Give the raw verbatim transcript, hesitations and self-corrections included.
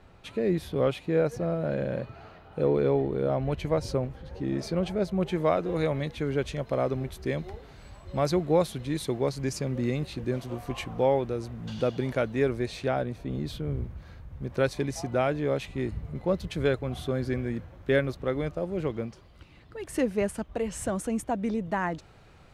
Acho que é isso, eu acho que essa é, é, o, é, o, é a motivação, que se não tivesse motivado, realmente eu já tinha parado há muito tempo, mas eu gosto disso, eu gosto desse ambiente dentro do futebol, das, da brincadeira, o vestiário, enfim, isso me traz felicidade. Eu acho que enquanto tiver condições ainda e pernas para aguentar, eu vou jogando. Como é que você vê essa pressão, essa instabilidade?